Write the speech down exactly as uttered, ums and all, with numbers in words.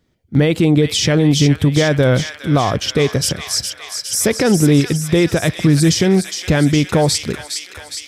making it challenging to gather large datasets. Secondly, data acquisition can be costly.